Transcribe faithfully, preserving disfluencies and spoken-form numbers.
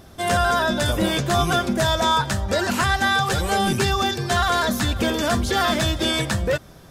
فيكم امتلأ بالحلا والذوق والناس كلهم شاهدين.